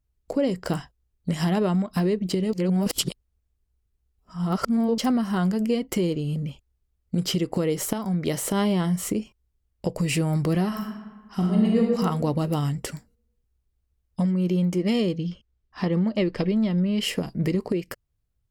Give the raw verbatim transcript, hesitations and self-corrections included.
kureka niharabamu ab'ebigyere ky'amahanga geeteriine nikirikoresa omu bya sayansi okujumbura hamwe n'eby'obuhangwa bw'abantu. Omu irindiro eri harimu ebika by'enyamiishwa birikwika